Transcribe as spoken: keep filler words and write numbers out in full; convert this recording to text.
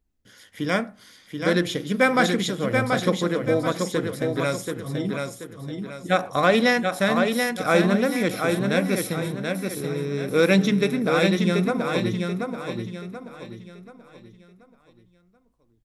filan filan böyle bir şey. Şimdi ben başka bir şey soracağım. Ben başka çok böyle boğmak istemiyorum. Sen biraz sen biraz ya ailen sen ailen ailenle mi yaşıyorsun? Neredesin? Neredesin? Öğrencim dedin de ailenin yanında mı? Ailenin yanında mı? Ailenin yanında mı?